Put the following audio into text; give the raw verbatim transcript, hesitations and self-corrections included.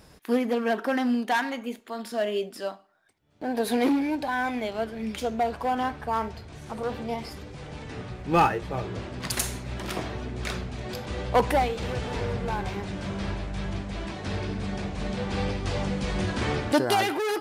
Fuori dal balcone mutande ti sponsorizzo. Tanto sono in mutande, vado, non c'è balcone accanto. Apro la finestra. Vai, fallo. Ok, io devo urlare. Dottore